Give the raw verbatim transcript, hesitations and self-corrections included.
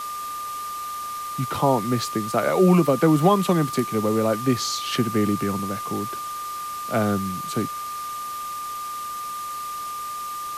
you can't miss things. Like all of us, there was one song in particular where we were like, this should really be on the record. Um, so